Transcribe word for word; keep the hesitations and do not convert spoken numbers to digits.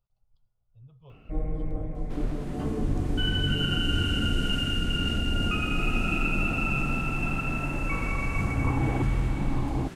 in the book.